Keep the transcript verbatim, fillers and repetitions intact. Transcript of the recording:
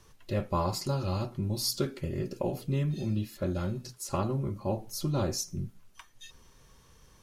Der Basler Rat musste Geld aufnehmen, um die verlangte Zahlung überhaupt zu leisten.